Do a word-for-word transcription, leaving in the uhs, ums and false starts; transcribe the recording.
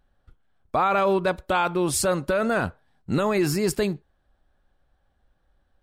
Para o deputado Santana, não existem